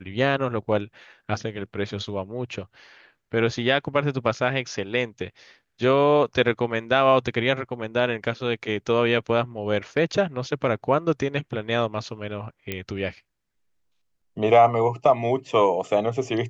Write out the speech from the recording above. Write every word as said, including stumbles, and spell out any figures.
bolivianos, lo cual hace que el precio suba mucho. Pero si ya compraste tu pasaje, excelente. Yo te recomendaba o te quería recomendar en caso de que todavía puedas mover fechas, no sé para cuándo tienes planeado más o menos eh, tu viaje. Mira, me gusta mucho, o sea, no sé si viste